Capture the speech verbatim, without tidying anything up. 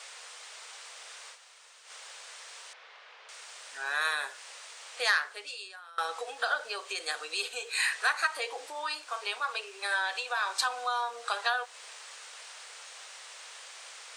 À, thế à, thế thì uh, cũng đỡ được nhiều tiền nhỉ, bởi vì rác hát thế cũng vui. Còn nếu mà mình uh, đi vào trong uh, còn